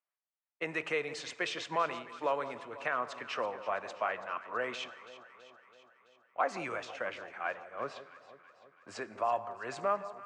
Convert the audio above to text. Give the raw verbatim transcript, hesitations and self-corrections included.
indicating suspicious money flowing into accounts controlled by this Biden operation. Why is the U S Treasury hiding those? Does it involve Burisma?